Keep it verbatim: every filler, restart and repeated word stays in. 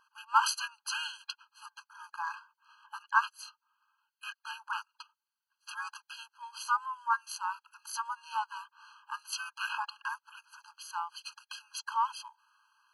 We must indeed, said the Cougar, and at it they went, through the people, some on one side and some on the other, and so they had an opening for themselves to the king's castle.